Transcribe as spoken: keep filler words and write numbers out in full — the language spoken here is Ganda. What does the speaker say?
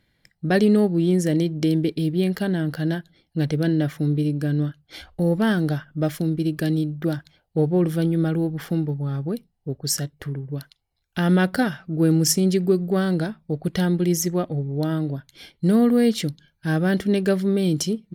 balina obuyinza n'eddembe ebyenkanankana nga tebannafumbiriganwa oba nga bafumbiriganiddwa oba oluvannyuma lw'obufumbo bwabwe okusattululwa. Amaka gwe musingi gw'eggwanga okutambulizibwa obuwangwa, n'olwekyo abantu ne gavumenti